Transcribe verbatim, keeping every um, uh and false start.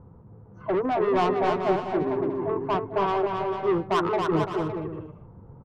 請問我所屬傳媒青發街要搭乜嘢？